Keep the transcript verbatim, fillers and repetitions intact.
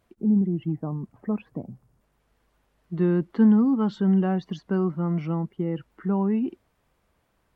in een regie van Flor Stijn. De Tunnel was een luisterspel van Jean-Pierre Ploy